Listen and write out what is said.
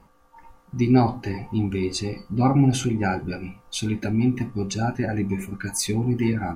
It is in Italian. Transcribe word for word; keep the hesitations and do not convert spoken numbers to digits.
Di notte, invece, dormono sugli alberi, solitamente appoggiate alle biforcazioni dei rami.